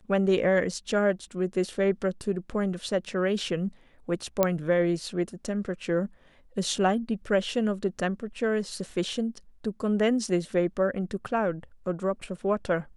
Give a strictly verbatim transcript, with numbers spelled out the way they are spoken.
When the air is charged with this vapor to the point of saturation, which point varies with the temperature, a slight depression of the temperature is sufficient to condense this vapor into cloud or drops of water.